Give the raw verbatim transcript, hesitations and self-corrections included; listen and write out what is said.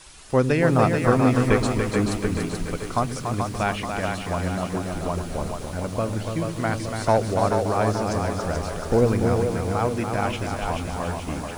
For they are not firmly fixed with things beneath, but constantly clashing against one another to one point, and above the huge mass of salt water rises eye crest, boiling out and loudly dashes upon the hard heat.